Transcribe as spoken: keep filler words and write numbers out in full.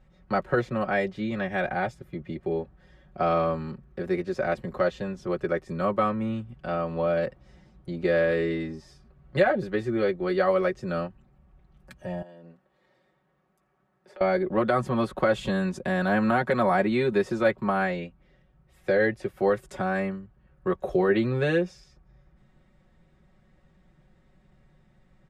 my personal I G, and I had asked a few people um, if they could just ask me questions, what they'd like to know about me, um, what you guys, yeah, just basically like what y'all would like to know. And so I wrote down some of those questions, and I'm not gonna lie to you, this is like my third to fourth time recording this.